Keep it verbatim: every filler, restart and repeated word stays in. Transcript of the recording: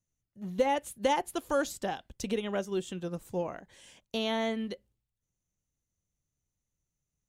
that's that's the first step to getting a resolution to the floor. And